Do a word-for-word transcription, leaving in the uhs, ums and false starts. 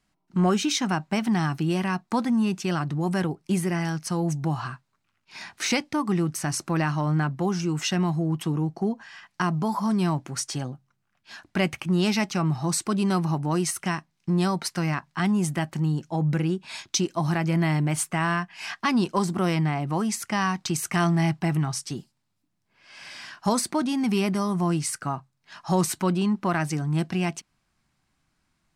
Mojžišova pevná viera podnietila dôveru Izraelcov v Boha. Všetok ľud sa spoľahol na Božiu všemohúcu ruku a Boh ho neopustil. Pred kniežaťom Hospodinovho vojska neobstoja ani zdatní obry, či ohradené mestá, ani ozbrojené vojská, či skalné pevnosti. Hospodin viedol vojsko. Hospodin porazil nepriateľa